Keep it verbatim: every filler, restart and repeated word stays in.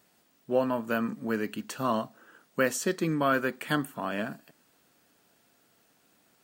one of them with a guitar, were sitting by the campfire